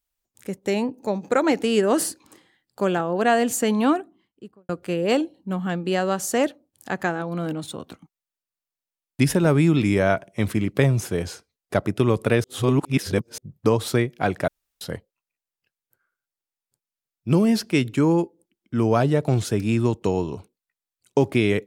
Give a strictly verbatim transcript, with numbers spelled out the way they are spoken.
que estén comprometidos con la obra del Señor y con lo que Él nos ha enviado a hacer a cada uno de nosotros. Dice la Biblia en Filipenses, capítulo tres, doce al catorce. No es que yo lo haya conseguido todo, o que